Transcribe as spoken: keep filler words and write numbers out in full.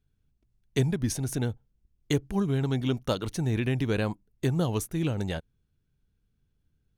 എന്റെ ബിസിനസ്സിന് എപ്പോൾ വേണമെങ്കിലും തകർച്ച നേരിടേണ്ടി വരാം എന്ന അവസ്ഥയിലാണ് ഞാൻ.